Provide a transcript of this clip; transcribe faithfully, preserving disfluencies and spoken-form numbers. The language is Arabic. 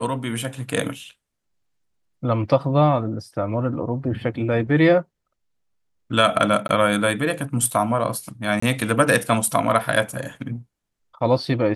أوروبي بشكل كامل. لم تخضع للاستعمار الأوروبي بشكل ليبيريا. لا لا، ليبيريا كانت مستعمرة أصلا، يعني هي كده بدأت كمستعمرة حياتها يعني. خلاص يبقى